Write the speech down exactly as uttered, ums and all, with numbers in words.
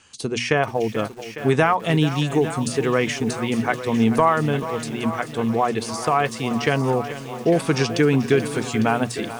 to the shareholder without any legal consideration to the impact on the environment or to the impact on wider society in general, or for just doing good for humanity.